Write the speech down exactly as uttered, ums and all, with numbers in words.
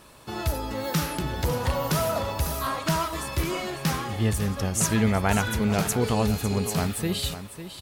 Wir sind das Wildunger Weihnachtswunder zwanzig fünfundzwanzig.